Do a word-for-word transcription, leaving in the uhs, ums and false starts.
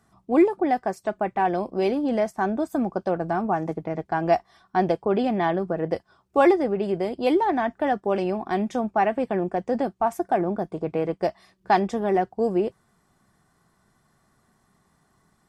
உள்ளுக்குள்ள கஷ்டப்பட்டாலும் வெளியில சந்தோஷ முகத்தோட தான் வாழ்ந்துகிட்டு இருக்காங்க. அந்த கொடிய நாளும் வருது. பொழுது விடியுது. எல்லா நாட்களை போலையும் அன்றும் பறவைகளும் கத்துது, பசுக்களும் கத்திக்கிட்டு இருக்கு. கன்றுகளை கூவி